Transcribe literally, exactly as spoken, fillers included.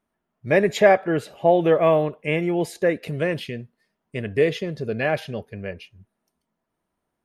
Many chapters hold their own annual state convention in addition to the national convention.